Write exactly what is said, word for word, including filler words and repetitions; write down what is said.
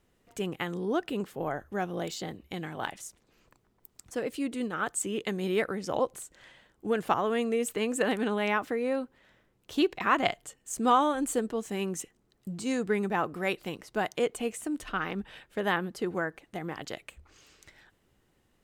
and looking for revelation in our lives. So if you do not see immediate results when following these things that I'm going to lay out for you, keep at it. Small and simple things do bring about great things, but it takes some time for them to work their magic.